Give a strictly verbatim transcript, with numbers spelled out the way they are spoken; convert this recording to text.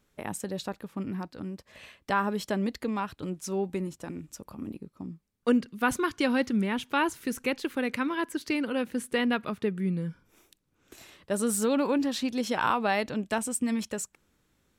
der erste, der stattgefunden hat. Und da habe ich dann mitgemacht und so bin ich dann zur Comedy gekommen. Und was macht dir heute mehr Spaß, für Sketche vor der Kamera zu stehen oder für Stand-up auf der Bühne? Das ist so eine unterschiedliche Arbeit und das ist nämlich das